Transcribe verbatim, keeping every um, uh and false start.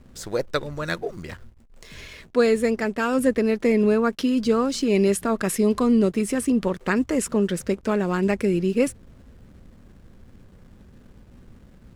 supuesto con buena cumbia. Pues encantados de tenerte de nuevo aquí, Josh, y en esta ocasión con noticias importantes con respecto a la banda que diriges.